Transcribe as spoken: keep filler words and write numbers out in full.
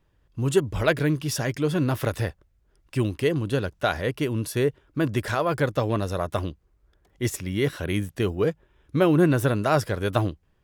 مجھے بھڑک رنگ کی سائیکلوں سے نفرت ہے کیونکہ مجھے لگتا ہے کہ ان سے میں دکھاوا کرتا ہوا نظر آتا ہوں، اس لیے خریدتے ہوئے میں انہیں نظر انداز کر دیتا ہوں۔